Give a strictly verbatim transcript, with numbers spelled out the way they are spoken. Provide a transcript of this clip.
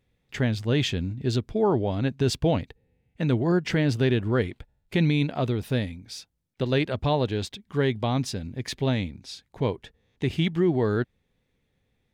Translation is a poor one at this point, and the word translated rape can mean other things. The late apologist Greg Bahnsen explains, quote, the Hebrew word